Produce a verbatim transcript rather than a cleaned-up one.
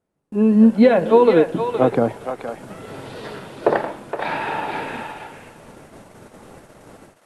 Mm, yeah, all of it. Okay, okay.